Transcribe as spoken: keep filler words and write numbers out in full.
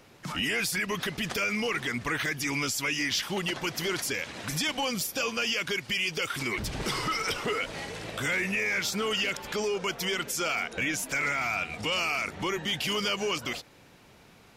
Если бы капитан Морган проходил на своей шхуне по Тверце, где бы он встал на якорь передохнуть? Конечно, у яхт-клуба Тверца. Ресторан, бар, барбекю на воздухе.